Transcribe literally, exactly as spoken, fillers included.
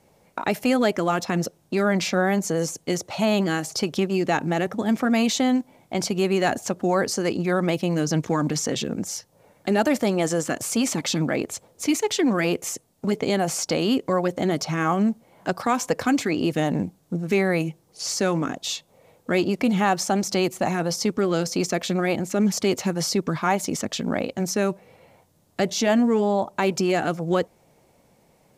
I feel like a lot of times your insurance is, is paying us to give you that medical information and to give you that support so that you're making those informed decisions. Another thing is, is that C-section rates. C-section rates within a state or within a town, across the country even, vary so much, right? You can have some states that have a super low C-section rate and some states have a super high C-section rate. And so a general idea of what